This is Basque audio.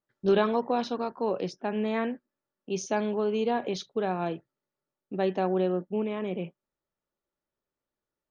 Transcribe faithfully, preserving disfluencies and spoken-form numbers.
Durangoko azokako standean izango dira eskuragai, baita gure webgunean ere.